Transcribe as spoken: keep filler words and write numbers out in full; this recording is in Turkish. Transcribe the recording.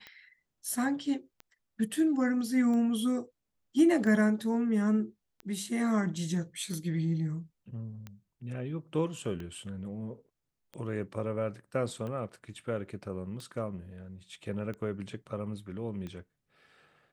sanki bütün varımızı yoğumuzu yine garanti olmayan bir şeye harcayacakmışız gibi geliyor. Hmm. Ya yok, doğru söylüyorsun. Hani o oraya para verdikten sonra artık hiçbir hareket alanımız kalmıyor. Yani hiç kenara koyabilecek paramız bile olmayacak.